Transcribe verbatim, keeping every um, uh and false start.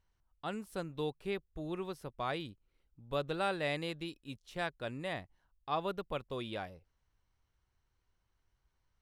अनसंदोखे पूर्व सपाही बदला लैने दी इच्छेआ कन्नै अवध परतोई आए।